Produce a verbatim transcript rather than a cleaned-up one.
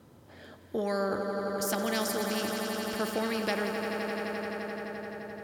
or someone else will be performing better